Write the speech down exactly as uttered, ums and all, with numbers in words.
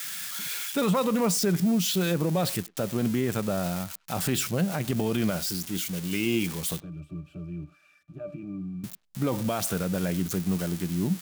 Τέλος πάντων, είμαστε σε ρυθμούς ευρωμπάσκετ. Τα του N B A θα τα αφήσουμε, αν και μπορεί να συζητήσουμε λίγο στο τέλος του επεισοδίου για την blockbuster ανταλλαγή του φετινού καλοκαιριού.